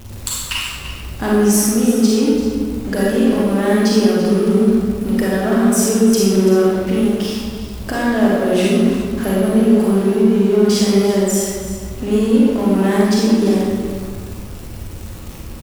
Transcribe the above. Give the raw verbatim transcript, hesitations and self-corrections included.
Amaizi maingi gari omu rangi ya bururu nigaraba ahansi y'omutindo gwa pinki kandi aha rubaju hariho n'ebikondo bibiri by'amashanyarazi biri omu rangi ya